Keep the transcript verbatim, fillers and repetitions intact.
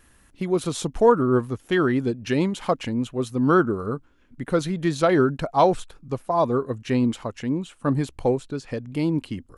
He was a supporter of the theory that James Hutchings was the murderer because he desired to oust the father of James Hutchings from his post as head gamekeeper.